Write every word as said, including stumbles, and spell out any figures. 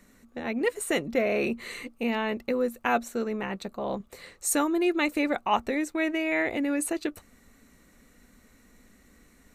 magnificent day, and it was absolutely magical. So many of my favorite authors were there, and it was such a